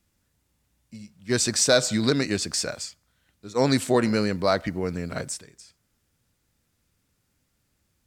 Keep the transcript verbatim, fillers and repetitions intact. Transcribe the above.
your success, you limit your success. There's only forty million black people in the United States.